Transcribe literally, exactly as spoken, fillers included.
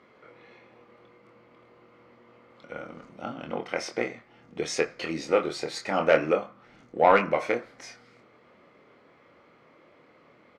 euh, hein, un autre aspect de cette crise-là, de ce scandale-là, Warren Buffett